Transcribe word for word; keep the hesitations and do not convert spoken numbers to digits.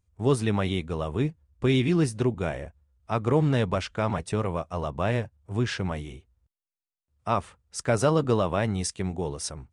Возле моей головы появилась другая, огромная башка матерого алабая, выше моей. «Аф», — сказала голова низким голосом.